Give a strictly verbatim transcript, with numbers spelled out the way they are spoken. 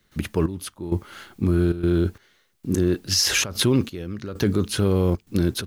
być po ludzku, z szacunkiem dla tego, co, co